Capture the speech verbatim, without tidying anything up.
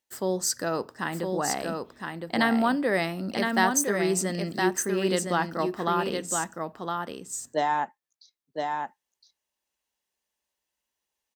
full scope kind full of way. Scope kind of and way. I'm wondering and if I'm that's wondering the reason if that's you created Black Girl you Pilates. Created Black Girl Pilates. That that